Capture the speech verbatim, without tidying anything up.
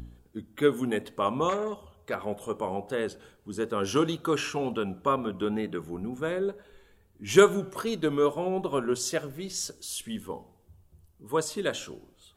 que vous n'êtes pas mort, car entre parenthèses, vous êtes un joli cochon de ne pas me donner de vos nouvelles, je vous prie de me rendre le service suivant. Voici la chose.